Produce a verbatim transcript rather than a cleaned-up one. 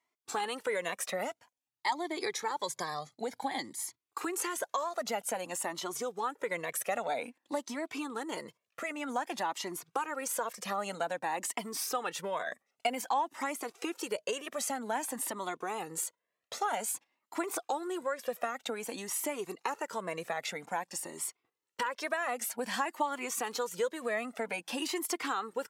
Planning for your next trip? Elevate your travel style with Quince. Quince has all the jet-setting essentials you'll want for your next getaway, like European linen, premium luggage options, buttery soft Italian leather bags, and so much more. And is all priced at fifty to eighty percent less than similar brands. Plus, Quince only works with factories that use safe and ethical manufacturing practices. Pack your bags with high-quality essentials you'll be wearing for vacations to come with